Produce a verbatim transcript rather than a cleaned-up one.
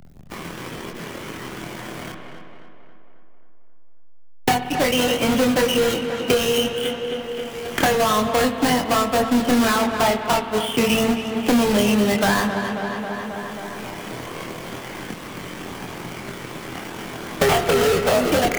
Engine thirty-eight, stage for law enforcement. Law enforcement en route by possible shooting, someone laying in the grass.